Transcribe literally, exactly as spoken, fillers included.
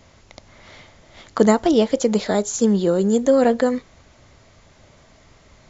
куда поехать отдыхать с семьей недорого